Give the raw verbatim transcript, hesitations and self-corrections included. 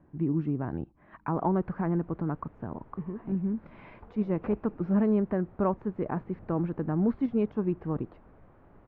využívaný. Ale ono je to chránené potom ako celok. Uh-huh. Uh-huh. Čiže keď to zhrniem, ten proces je asi v tom, že teda musíš niečo vytvoriť.